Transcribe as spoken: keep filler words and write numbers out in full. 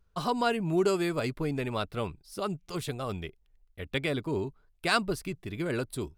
మహమ్మారి మూడో వేవ్ అయిపోయిందని మాత్రం సంతోషంగా ఉంది. ఎట్టకేలకు క్యాంపస్కి తిరిగి వెళ్ళొచ్చు.